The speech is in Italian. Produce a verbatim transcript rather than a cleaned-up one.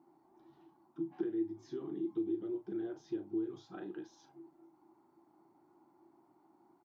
Tutte le edizioni dovevano tenersi a Buenos Aires.